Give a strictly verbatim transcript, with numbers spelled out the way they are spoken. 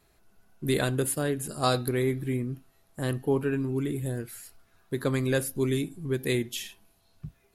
The undersides are grey-green and coated in woolly hairs, becoming less woolly with age.